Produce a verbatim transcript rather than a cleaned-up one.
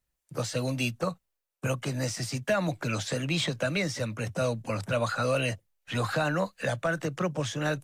dos segunditos, pero que necesitamos que los servicios también sean prestados por los trabajadores riojanos, la parte proporcional